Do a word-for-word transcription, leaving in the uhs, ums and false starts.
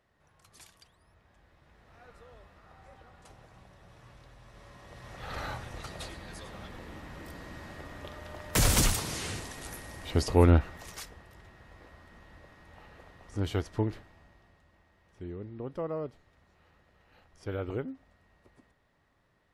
Scheiß Drohne. Was ist denn der Scheißpunkt? Ist der hier unten drunter oder was? Ist der da drin?